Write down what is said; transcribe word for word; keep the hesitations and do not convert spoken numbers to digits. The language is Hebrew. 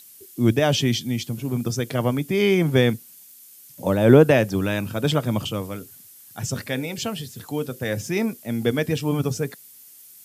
הוא יודע שנשתמשו במטוסי קרב אמיתיים, ואולי הוא לא יודע את זה, אולי אני מחדש לכם עכשיו, אבל השחקנים שם ששיחקו את הטייסים, הם באמת ישבו במטוסי קרב.